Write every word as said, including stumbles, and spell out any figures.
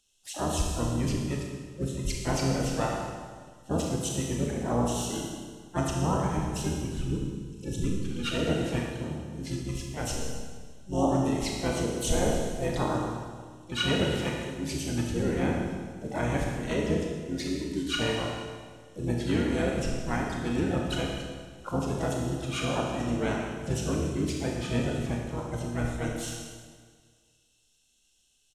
Starts from using it with its batter as well. First, let's take a look at our soup. Once more, I have simply soup is linked to the shader effect tool using Xpresser. More on the Xpresser itself later on. The shader effect uses a material that I have created using the Beat Shader. The material is applied to the nil object because it doesn't need to show up anywhere. It is only used by the shader effect tool as a reference.